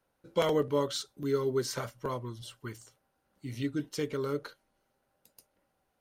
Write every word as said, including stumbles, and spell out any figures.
The power box we always have problems with. If you could take a look.